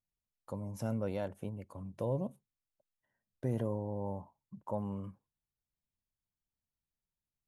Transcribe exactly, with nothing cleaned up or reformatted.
comenzando ya al fin de con todo, pero con,